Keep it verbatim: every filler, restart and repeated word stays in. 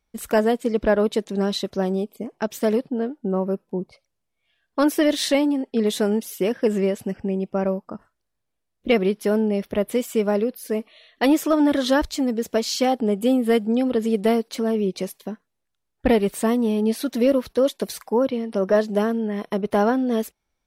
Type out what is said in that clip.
Предсказатели пророчат в нашей планете абсолютно новый путь. Он совершенен и лишен всех известных ныне пороков. Приобретенные в процессе эволюции, они словно ржавчина беспощадно день за днем разъедают человечество. Прорицания несут веру в то, что вскоре долгожданная, обетованная